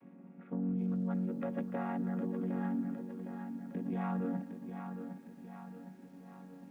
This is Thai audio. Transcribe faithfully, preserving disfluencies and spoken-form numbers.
มันจะเป็นการนะรู้เรื่องยาวด้วยยาวด้วย